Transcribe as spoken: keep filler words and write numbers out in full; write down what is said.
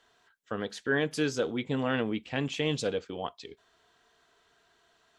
from experiences that we can learn, and we can change that if we want to.